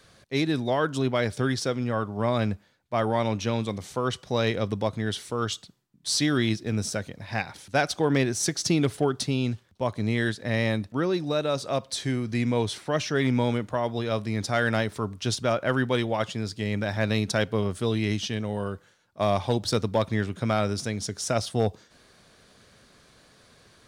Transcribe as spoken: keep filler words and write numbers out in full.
aided largely by a thirty-seven-yard run by Ronald Jones on the first play of the Buccaneers' first series in the second half. That score made it sixteen to fourteen Buccaneers and really led us up to the most frustrating moment probably of the entire night for just about everybody watching this game that had any type of affiliation or uh, hopes that the Buccaneers would come out of this thing successful.